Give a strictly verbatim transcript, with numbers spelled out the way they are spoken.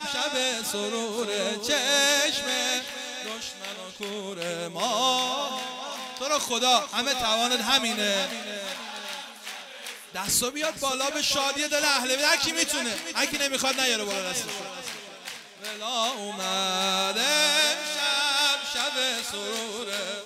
شب سرور چشم دشمن و کور ما. تو رو خدا همه توانت همینه. دستو بیاد بالا به شادی دل اهل بیت. هر کی میتونه، هر کی نمیخواد نیاره بالا دستش. ولا اومده شب شب سرور